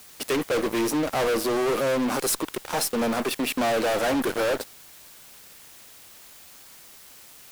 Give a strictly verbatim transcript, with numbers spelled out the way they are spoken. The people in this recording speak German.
nicht denkbar gewesen, aber so ähm, hat es gut gepasst und dann habe ich mich mal da reingehört.